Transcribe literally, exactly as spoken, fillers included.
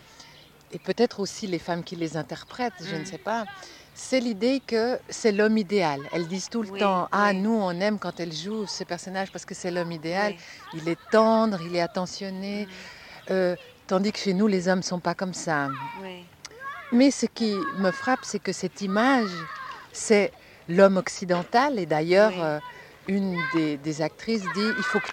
et peut-être aussi les femmes qui les interprètent, mmh. je ne sais pas, c'est l'idée que c'est l'homme idéal. Elles disent tout le oui, temps, ah oui. nous on aime quand elles jouent ce personnage parce que c'est l'homme idéal, oui. il est tendre, il est attentionné, mmh. euh, tandis que chez nous les hommes ne sont pas comme ça. Oui. Mais ce qui me frappe, c'est que cette image, c'est l'homme occidental, et d'ailleurs oui. euh, une des, des actrices dit, il faut que